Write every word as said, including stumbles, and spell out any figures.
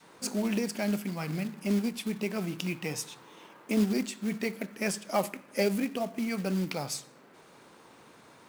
School days kind of environment in which we take a weekly test, in which we take a test after every topic you have done in class.